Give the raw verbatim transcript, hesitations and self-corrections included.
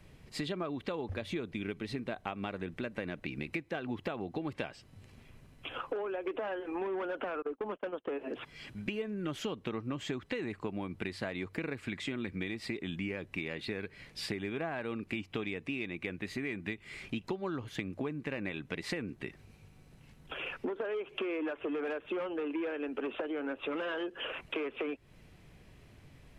Se llama Gustavo Casiotti y representa a Mar del Plata en APYME. ¿Qué tal, Gustavo? ¿Cómo estás? Hola, ¿qué tal? Muy buena tarde. ¿Cómo están ustedes? Bien nosotros, no sé ustedes como empresarios, ¿qué reflexión les merece el día que ayer celebraron? ¿Qué historia tiene? ¿Qué antecedente? ¿Y cómo los encuentra en el presente? Vos sabés que la celebración del Día del Empresario Nacional, que se